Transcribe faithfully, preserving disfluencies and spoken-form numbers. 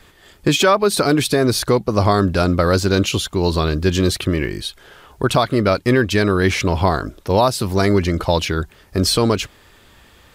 His job was to understand the scope of the harm done by residential schools on Indigenous communities. We're talking about intergenerational harm, the loss of language and culture, and so much more.